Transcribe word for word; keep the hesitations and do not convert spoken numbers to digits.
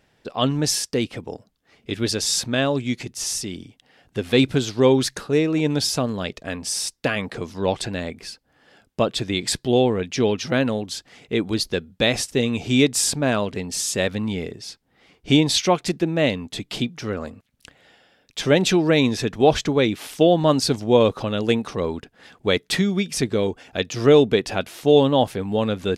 Unmistakable. It was a smell you could see. The vapors rose clearly in the sunlight and stank of rotten eggs. But to the explorer George Reynolds, it was the best thing he had smelled in seven years. He instructed the men to keep drilling. Torrential rains had washed away four months of work on a link road, where two weeks ago a drill bit had fallen off in one of the